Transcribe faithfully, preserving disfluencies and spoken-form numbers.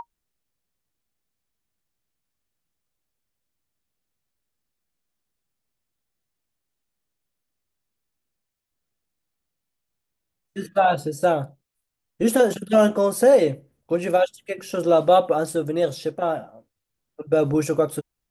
C'est ça, c'est ça. Juste, un- je te donne un conseil. Quand tu vas acheter quelque chose là-bas, pour un souvenir, je sais pas, un babouche ou quoi que ce soit.